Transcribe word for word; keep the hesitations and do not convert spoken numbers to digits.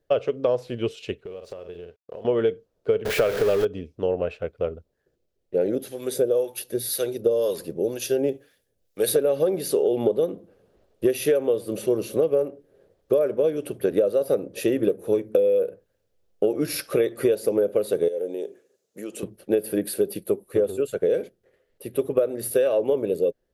Daha çok dans videosu çekiyorlar sadece. Ama böyle garip şarkılarla değil, normal şarkılarla. Yani YouTube'un mesela o kitlesi sanki daha az gibi. Onun için hani mesela hangisi olmadan yaşayamazdım sorusuna ben galiba YouTube'da. Ya zaten şeyi bile koy, e, o üç kıyaslama yaparsak eğer hani YouTube, Netflix ve TikTok'u kıyaslıyorsak eğer TikTok'u ben listeye almam bile zaten.